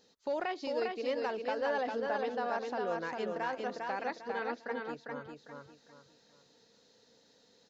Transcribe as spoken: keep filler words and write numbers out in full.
Fou regidor i tinent d'alcalde de l'Ajuntament de Barcelona, entre altres càrrecs durant el franquisme.